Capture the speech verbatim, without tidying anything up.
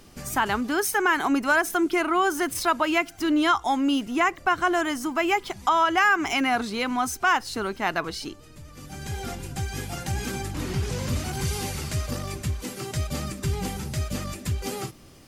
سلام دوست من، امیدوارستم که روزت را با یک دنیا امید، یک بغل آرزو و یک عالم انرژی مثبت شروع کرده باشی.